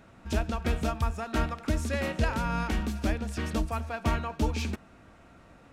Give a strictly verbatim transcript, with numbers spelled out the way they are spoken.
Dread no Beza, Mazala, no Crusader. Five no six, no five, five, or no Bush.